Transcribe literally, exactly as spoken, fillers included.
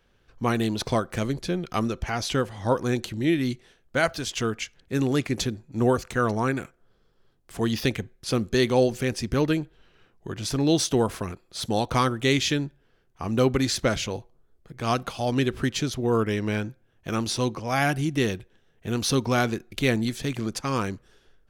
My name is Clark Covington. I'm the pastor of Heartland Community Baptist Church in Lincolnton, North Carolina. Before you think of some big old fancy building, we're just in a little storefront, small congregation. I'm nobody special, but God called me to preach his word, amen. And I'm so glad he did. And I'm so glad that, again, you've taken the time